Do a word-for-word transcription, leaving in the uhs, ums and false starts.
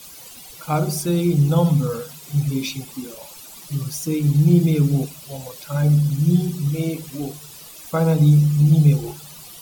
How to say number in Haitian Creole. You will say numéro. One more time, numéro. Finally, numéro.